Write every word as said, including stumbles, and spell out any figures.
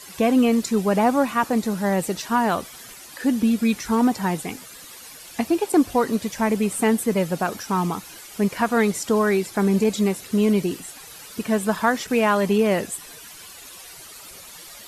getting into whatever happened to her as a child could be re-traumatizing. I think it's important to try to be sensitive about trauma when covering stories from Indigenous communities, because the harsh reality is,